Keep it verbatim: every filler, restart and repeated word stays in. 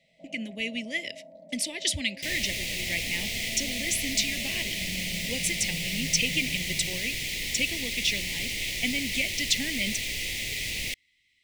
in the way we live. And so I just want to encourage everybody right now to listen to your body. What's it telling you? Take an inventory, take a look at your life, and then get determined